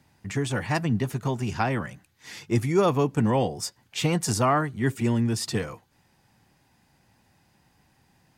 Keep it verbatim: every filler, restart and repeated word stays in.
Managers are having difficulty hiring. If you have open roles, chances are you're feeling this too.